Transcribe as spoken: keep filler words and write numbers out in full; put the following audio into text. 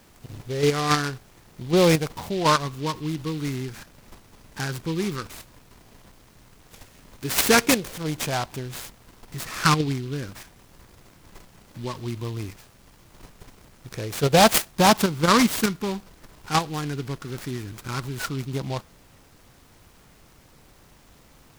They are really the core of what we believe as believers. The second three chapters is how we live what we believe. Okay, so that's that's a very simple outline of the book of Ephesians. Obviously, we can get more